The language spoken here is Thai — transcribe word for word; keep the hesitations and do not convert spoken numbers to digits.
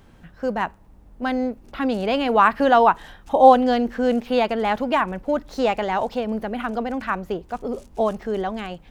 คือแบบมันทำอย่างนี้ได้ไงวะคือเราอะโอนเงินคืนเคลียร์กันแล้วทุกอย่างมันพูดเคลียร์กันแล้วโอเคมึงจะไม่ทำก็ไม่ต้องทำสิก็โอนคืนแล้วไง